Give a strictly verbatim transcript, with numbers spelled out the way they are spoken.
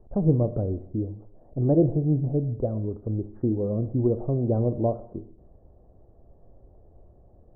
Tie him up by his heels, and let him hang head downward from this tree whereon he would have hung gallant Locksley.